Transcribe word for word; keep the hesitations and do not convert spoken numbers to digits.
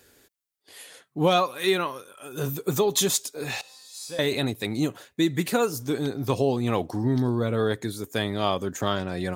Well, you know, they'll just say anything, you know, because the the whole, you know, groomer rhetoric is the thing. Oh, they're trying to, you know.